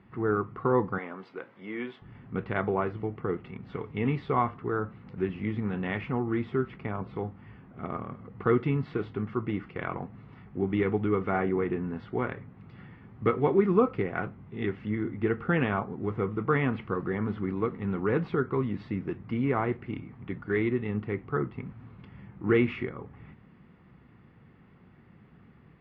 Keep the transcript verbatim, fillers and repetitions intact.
software programs that use metabolizable proteins. So any software that is using the National Research Council uh, protein system for beef cattle will be able to evaluate in this way. But what we look at, if you get a printout with of the BRANDS program, is we look in the red circle, you see the D I P, degraded intake protein ratio.